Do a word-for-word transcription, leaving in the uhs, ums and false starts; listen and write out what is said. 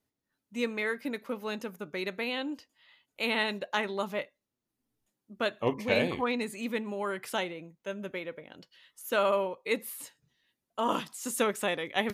the American equivalent of the Beta Band, and I love it. But okay. Wayne Coyne is even more exciting than the Beta Band. So it's, oh, it's just so exciting. I have